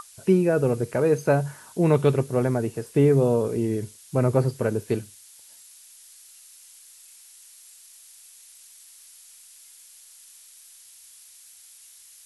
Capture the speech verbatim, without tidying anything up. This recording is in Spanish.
fatiga, dolor de cabeza, uno que otro problema digestivo y, bueno, cosas por el estilo.